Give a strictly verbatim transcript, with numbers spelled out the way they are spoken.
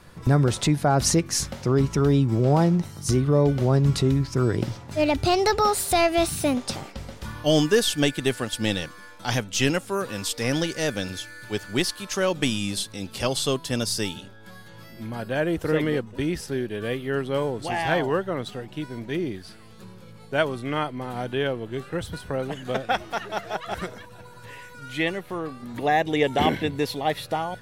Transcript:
Number is two five six, three three one, zero one two three. Your dependable service center. On this Make a Difference Minute, I have Jennifer and Stanley Evans with Whiskey Trail Bees in Kelso, Tennessee. My daddy threw me a bee suit at eight years old. Wow. Says, hey, we're going to start keeping bees. That was not my idea of a good Christmas present, but... Jennifer gladly adopted this lifestyle?